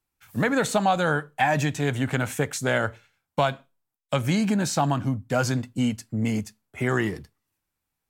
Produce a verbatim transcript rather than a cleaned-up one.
Or maybe there's some other adjective you can affix there, but a vegan is someone who doesn't eat meat, period.